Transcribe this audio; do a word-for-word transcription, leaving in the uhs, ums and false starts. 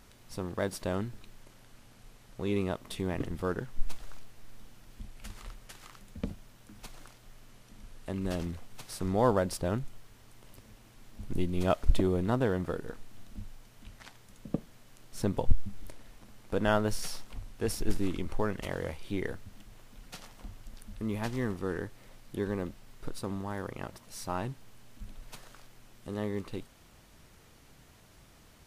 some redstone leading up to an inverter, and then some more redstone leading up to another inverter. Simple. But now this this is the important area here. When you have your inverter, you're going to put some wiring out to the side, and now you're going to take